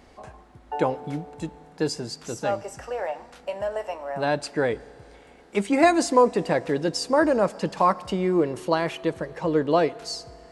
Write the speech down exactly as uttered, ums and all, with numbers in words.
Don't you, this is the thing. Smoke is clearing in the living room. That's great. If you have a smoke detector that's smart enough to talk to you and flash different colored lights,